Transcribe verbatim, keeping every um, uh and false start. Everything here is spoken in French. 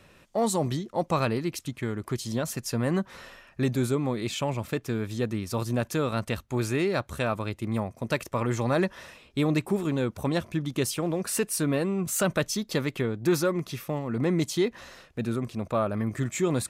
En Zambie, en parallèle, explique le quotidien cette semaine, les deux hommes échangent en fait via des ordinateurs interposés après avoir été mis en contact par le journal. Et on découvre une première publication donc cette semaine, sympathique, avec deux hommes qui font le même métier, mais deux hommes qui n'ont pas la même culture, ne se